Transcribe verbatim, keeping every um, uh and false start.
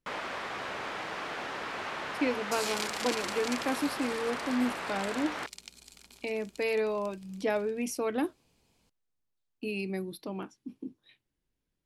Sí, eso pasa. Bueno, yo en mi caso sí vivo con mis padres, eh, pero ya viví sola y me gustó más.